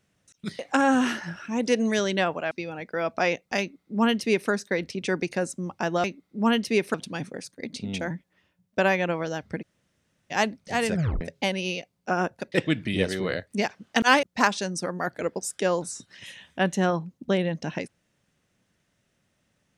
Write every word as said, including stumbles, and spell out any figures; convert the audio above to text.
Uh, I didn't really know what I'd be when I grew up. I, I wanted to be a first grade teacher because I love, I wanted to be a friend to my first grade teacher, mm. but I got over that pretty. I I didn't have any. Uh, it would be everywhere. Yeah, and I passions or marketable skills until late into high school.